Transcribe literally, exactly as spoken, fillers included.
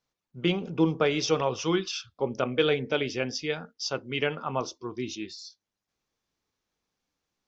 Vinc d'un país on els ulls, com també la intel·ligència, s'admiren amb els prodigis.